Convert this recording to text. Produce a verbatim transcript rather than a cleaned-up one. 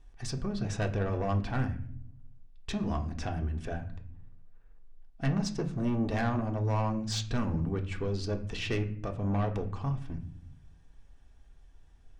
I suppose I sat there a long time. Too long a time, in fact. I must have lain down on a long stone which was of the shape of a marble coffin.